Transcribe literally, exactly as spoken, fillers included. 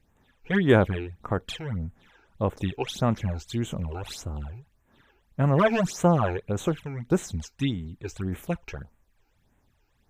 Here you have a cartoon of the ultrasound transducer on the left side. And on the right-hand side, at a certain distance, D, is the reflector.